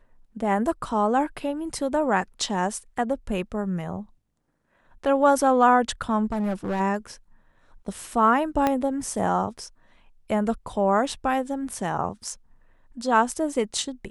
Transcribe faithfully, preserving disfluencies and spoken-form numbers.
Then the caller came into the rag chest at the paper mill. There was a large company of rags, the fine by themselves and the coarse by themselves, just as it should be.